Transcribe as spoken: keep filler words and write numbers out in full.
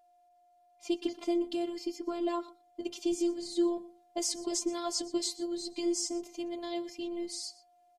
Tikkelt taneggarut twalaɣ deg Tizi Wezzu, aseggas neɣ aseggas d uzgen sent timenɣiwt-ines.